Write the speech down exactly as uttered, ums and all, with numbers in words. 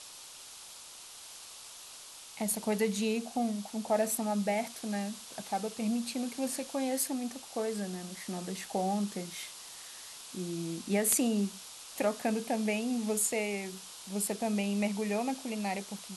Essa coisa de ir com, com o coração aberto, né? Acaba permitindo que você conheça muita coisa, né? No final das contas. E, e assim, trocando também, você, você também mergulhou na culinária portuguesa.